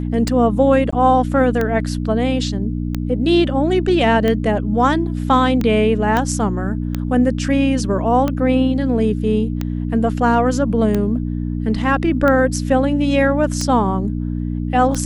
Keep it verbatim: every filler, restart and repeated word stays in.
and to avoid all further explanation, it need only be added that one fine day last summer, when the trees were all green and leafy, and the flowers abloom, and happy birds filling the air with song, Elsie